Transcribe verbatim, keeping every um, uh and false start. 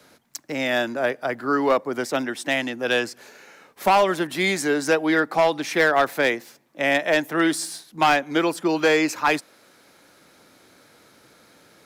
And I, I grew up with this understanding that as followers of Jesus, that we are called to share our faith. And, and through my middle school days, high school,